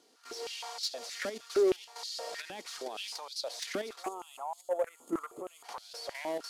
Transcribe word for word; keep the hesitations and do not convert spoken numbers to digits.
and straight through the next one. So it's a straight line all the way through the pudding press, all